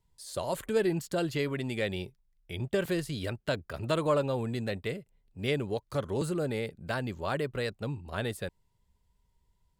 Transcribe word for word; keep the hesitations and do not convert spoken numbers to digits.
Software install చేయబడింది గానీ interface ఎంత గందరగోళంగా ఉండిందంటే నేను ఒక్క రోజులోనే దాన్ని వాడే ప్రయత్నం మానేశాను.